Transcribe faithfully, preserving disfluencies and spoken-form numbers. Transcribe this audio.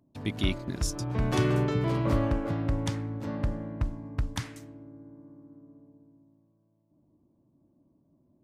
begegnest.